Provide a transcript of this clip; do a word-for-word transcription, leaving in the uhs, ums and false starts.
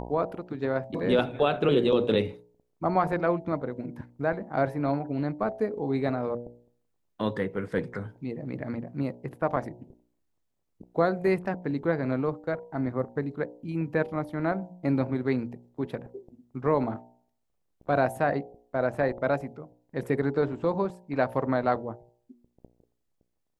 cuatro, tú llevas tres. Llevas cuatro, yo llevo tres. Vamos a hacer la última pregunta. Dale, a ver si nos vamos con un empate o voy ganador. Ok, perfecto. Mira, mira, mira, mira, esto está fácil. ¿Cuál de estas películas ganó el Oscar a mejor película internacional en dos mil veinte? Escúchala. Roma, Parasite, Parasite, Parásito, El secreto de sus ojos y La forma del agua.